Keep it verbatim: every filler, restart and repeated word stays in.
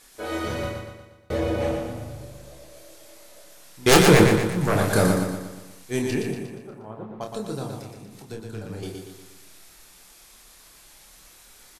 வணக்கம். இன்று மாதம் பத்தொன்பதாம் தேதி புதன்கிழமை.